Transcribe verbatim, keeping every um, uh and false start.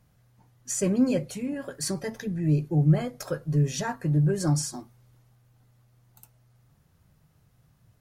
Ces miniatures sont attribuées au maître de Jacques de Besançon.